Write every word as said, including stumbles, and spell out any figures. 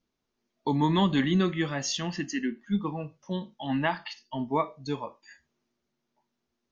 Au moment de l'inauguration, c'était le plus grand pont en arc en bois d'Europe.